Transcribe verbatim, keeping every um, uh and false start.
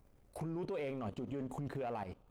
คุณรู้ตัวเองหน่อยจุดยืนคุณคืออะไร